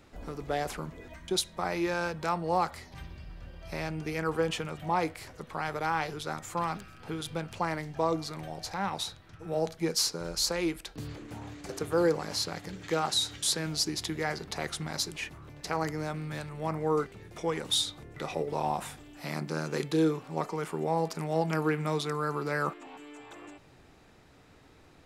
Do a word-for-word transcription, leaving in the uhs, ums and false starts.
of the bathroom just by uh, dumb luck and the intervention of Mike, the private eye who's out front, who's been planting bugs in Walt's house. Walt gets uh, saved at the very last second. Gus sends these two guys a text message telling them in one word, Poyos, to hold off. And uh, they do, luckily for Walt, and Walt never even knows they were ever there.